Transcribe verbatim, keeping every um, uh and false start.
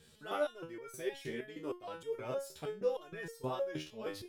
ઉનાળાના દિવસે શેરડીનો તાજો રસ ઠંડો અને સ્વાદિષ્ટ હોય છે.